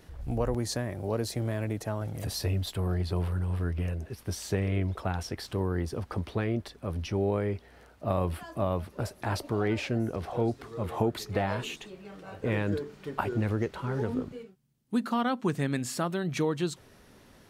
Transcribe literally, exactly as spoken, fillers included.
What are we saying? What is humanity telling you? The same stories over and over again. It's the same classic stories of complaint, of joy, of, of aspiration, of hope, of hopes dashed, and I'd never get tired of them. We caught up with him in southern Georgia's